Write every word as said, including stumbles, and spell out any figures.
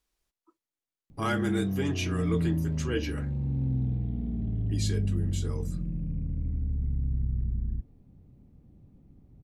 I'm an adventurer looking for treasure, he said to himself.